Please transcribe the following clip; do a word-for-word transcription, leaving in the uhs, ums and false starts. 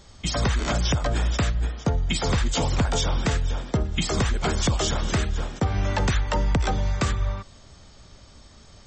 이성의 반찬 이성의 저 반찬 이성의 반찬